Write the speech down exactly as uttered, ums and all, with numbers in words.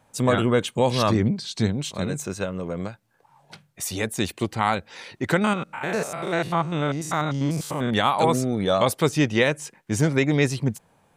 Mal ja. drüber gesprochen stimmt, haben. Stimmt, stimmt, stimmt. Letztes Jahr im November. Ist jetzig, brutal. Ihr könnt dann alles machen, wie es von einem Jahr aus. Oh, ja. Was passiert jetzt? Wir sind regelmäßig mit